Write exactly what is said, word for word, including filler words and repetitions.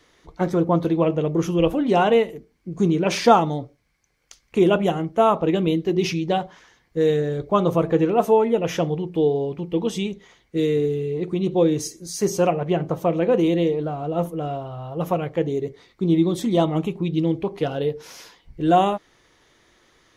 anche per quanto riguarda la bruciatura fogliare, quindi lasciamo che la pianta praticamente decida eh, quando far cadere la foglia, lasciamo tutto, tutto così eh, e quindi poi se sarà la pianta a farla cadere la, la, la, la farà cadere. Quindi vi consigliamo anche qui di non toccare la